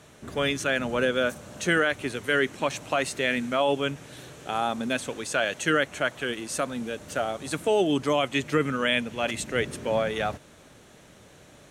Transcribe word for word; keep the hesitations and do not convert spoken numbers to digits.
Queensland or whatever, Toorak is a very posh place down in Melbourne, um, and that's what we say. A Toorak tractor is something that uh, is a four-wheel drive just driven around the bloody streets by uh,